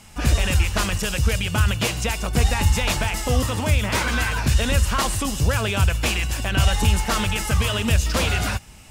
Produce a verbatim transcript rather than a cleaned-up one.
And if you're coming to the crib, you're bound to get jacked. So take that J back, fool, cause we ain't having that. In this house, suits rarely are defeated, and other teens come and get severely mistreated.